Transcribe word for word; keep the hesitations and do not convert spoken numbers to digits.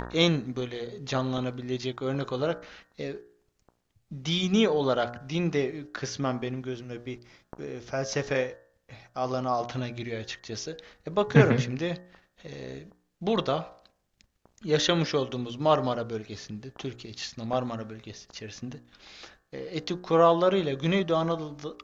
En böyle canlanabilecek örnek olarak e, dini olarak din de kısmen benim gözümde bir e, felsefe alanı altına giriyor açıkçası. E, Hı bakıyorum hı. şimdi e, burada yaşamış olduğumuz Marmara bölgesinde, Türkiye açısından Marmara bölgesi içerisinde e, etik kurallarıyla Güneydoğu Anadolu,